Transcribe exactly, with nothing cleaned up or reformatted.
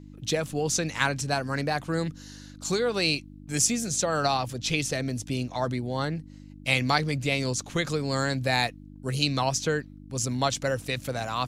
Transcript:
Jeff Wilson added to that running back room. Clearly, the season started off with Chase Edmonds being R B one, and Mike McDaniels quickly learned that Raheem Mostert was a much better fit for that